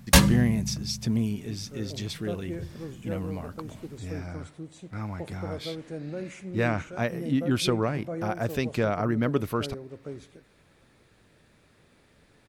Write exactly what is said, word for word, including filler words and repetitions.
experiences to me is is just really, you know, remarkable. Yeah. Oh my gosh. Yeah, I, you're so right. I, I think uh, I remember the first time.